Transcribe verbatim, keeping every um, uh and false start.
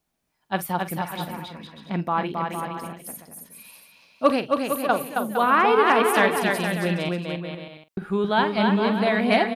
of self-compassion and body acceptance. Okay, okay, so why did I start teaching women hula and move their hips?